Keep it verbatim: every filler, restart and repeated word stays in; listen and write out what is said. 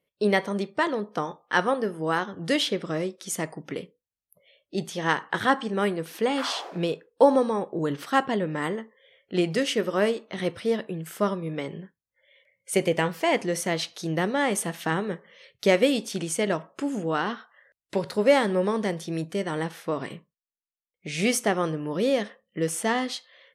Il n'attendit pas longtemps avant de voir deux chevreuils qui s'accouplaient. Il tira rapidement une flèche, mais au moment où elle frappa le mâle, les deux chevreuils reprirent une forme humaine. C'était en fait le sage Kindama et sa femme qui avaient utilisé leur pouvoir pour trouver un moment d'intimité dans la forêt. Juste avant de mourir, le sage